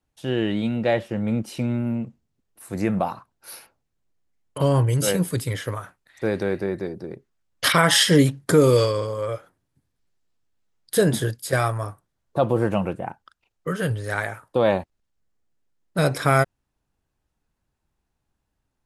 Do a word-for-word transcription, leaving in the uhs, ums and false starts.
是应该是明清附近吧？哦，明清对附近是吗？对对对对对，他是一个政治家吗？他不是政治家。不是政治家呀。对，那他